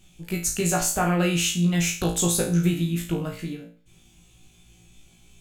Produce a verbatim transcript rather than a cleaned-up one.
logicky zastaralejší než to, co se už vyvíjí v tuhle chvíli.